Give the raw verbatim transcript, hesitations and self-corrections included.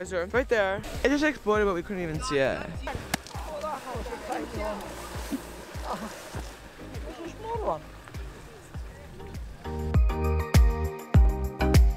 Right there. It just exploded, but we couldn't even see it. This is a small one.